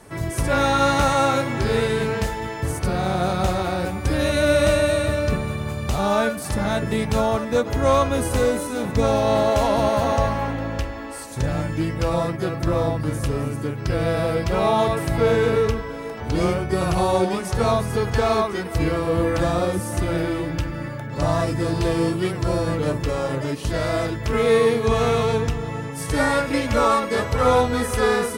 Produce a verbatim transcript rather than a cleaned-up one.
Standing, standing, I'm standing on the promises of God. Standing on the promises that cannot fail. Let the howling storms of doubt and fear assail. By the living word of God I shall prevail. Standing on the promises